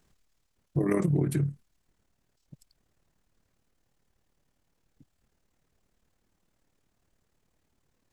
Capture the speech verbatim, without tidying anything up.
por orgullo.